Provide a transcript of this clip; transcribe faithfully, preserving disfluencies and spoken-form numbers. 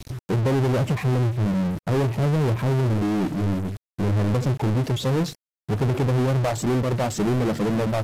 قدامي دلوقتي حل فنيين. اول حاجه يحول من من هندسه كمبيوتر ساينس، وكده كده هي اربع سنين باربع سنين ولا فاضل له اربع